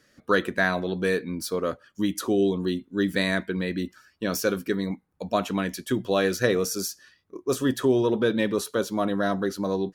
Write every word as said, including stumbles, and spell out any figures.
break it down a little bit and sort of retool and re- revamp and maybe, you know, instead of giving a bunch of money to two players, hey, let's just let's retool a little bit. Maybe we'll spread some money around, bring some other